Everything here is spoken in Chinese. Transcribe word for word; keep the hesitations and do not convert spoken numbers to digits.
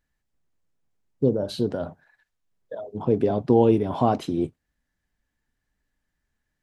是的，是的，这样会比较多一点话题。